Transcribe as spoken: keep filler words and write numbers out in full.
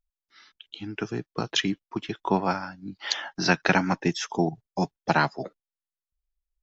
Jindovi patří poděkování za gramatickou opravu.